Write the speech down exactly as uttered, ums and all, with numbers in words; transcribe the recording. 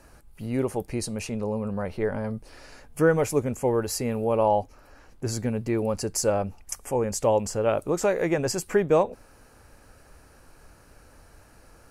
Beautiful piece of machined aluminum right here. I am very much looking forward to seeing what all this is going to do once it's uh, fully installed and set up. It looks like, again, this is pre-built.